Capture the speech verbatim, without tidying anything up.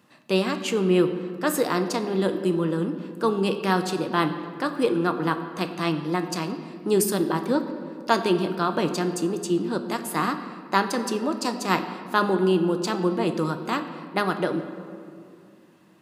tê hát True Milk, các dự án chăn nuôi lợn quy mô lớn, công nghệ cao trên địa bàn các huyện Ngọc Lặc, Thạch Thành, Lang Chánh, Như Xuân, Bá Thước. Toàn tỉnh hiện có bảy trăm chín mươi chín hợp tác xã, tám trăm chín mươi mốt trang trại và một nghìn một trăm bốn mươi bảy tổ hợp tác đang hoạt động